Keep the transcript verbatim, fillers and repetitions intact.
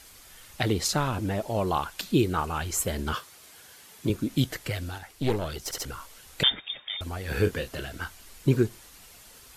Eli saamme olla kiinalaisena niin kuin itkemään, iloitsemaan, käymään ja höpötelemään. Niin kuin